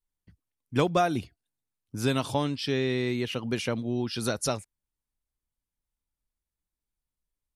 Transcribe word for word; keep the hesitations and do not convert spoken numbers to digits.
לא בא לי. זה נכון שיש הרבה שאמרו שזה עצר